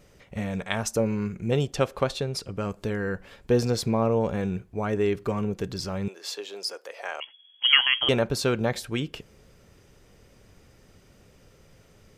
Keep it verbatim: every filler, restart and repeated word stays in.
and asked them many tough questions about their business model and why they've gone with the design decisions that they have. An episode next week.